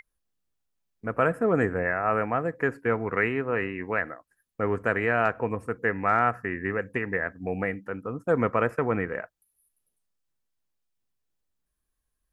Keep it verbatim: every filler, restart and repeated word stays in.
Me parece buena idea, además de que estoy aburrido y bueno, me gustaría conocerte más y divertirme al momento, entonces me parece buena idea.